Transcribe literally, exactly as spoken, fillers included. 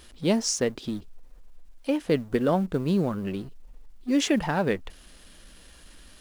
"Yes," said he, "if it belonged to me only, you should have it."